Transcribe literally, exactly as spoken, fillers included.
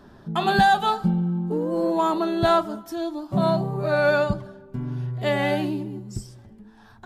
I'm a lover, ooh, I'm a lover till the whole world ends.